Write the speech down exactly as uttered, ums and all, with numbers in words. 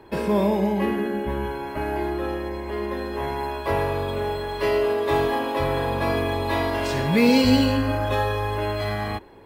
phone. To me